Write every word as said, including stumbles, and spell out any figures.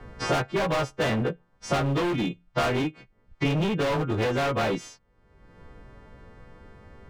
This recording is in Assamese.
চাকিয়া বাছ ষ্টেণ্ড চান্দৌলি তাৰিখ তিনি দহ দুহেজাৰ বাইশ